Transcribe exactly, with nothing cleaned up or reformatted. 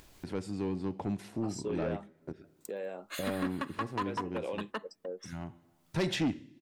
weißt du, so, so Kung Fu-like. So, ja. ja, ja. Ähm, ich weiß aber nicht, was auch nicht, was heißt. Ja. Tai Chi!